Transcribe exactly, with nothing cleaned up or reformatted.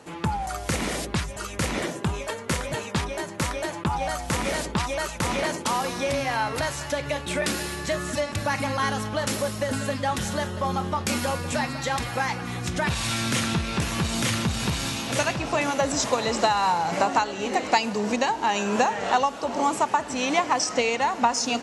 Oh yeah, let's take a trip. Just sit back and light a split with this and don't slip on a funky dope track. Jump back, strap. Essa daqui foi uma das escolhas da, da Thalita, que está em dúvida ainda. Ela optou por uma sapatilha rasteira, baixinha.